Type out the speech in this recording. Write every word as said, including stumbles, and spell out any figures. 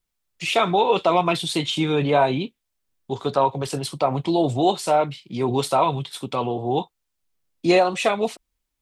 Me chamou, eu tava mais suscetível de aí, porque eu tava começando a escutar muito louvor, sabe? E eu gostava muito de escutar louvor. E aí ela me chamou,